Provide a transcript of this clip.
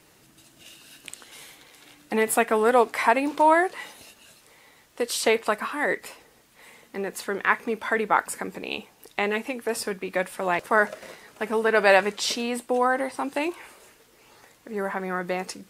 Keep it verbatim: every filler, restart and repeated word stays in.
And it's like a little cutting board that's shaped like a heart. And it's from Acme Party Box Company. And I think this would be good for like for like a little bit of a cheese board or something. If you were having a romantic